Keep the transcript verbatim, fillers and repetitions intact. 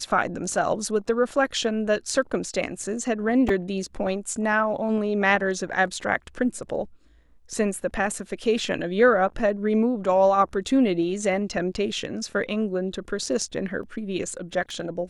satisfied themselves with the reflection that circumstances had rendered these points now only matters of abstract principle, since the pacification of Europe had removed all opportunities and temptations for England to persist in her previous objectionable